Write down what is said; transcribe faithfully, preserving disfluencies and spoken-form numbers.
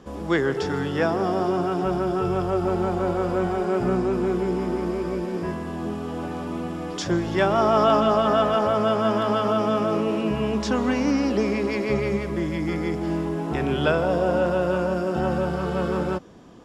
We're too young, too young to really be in love.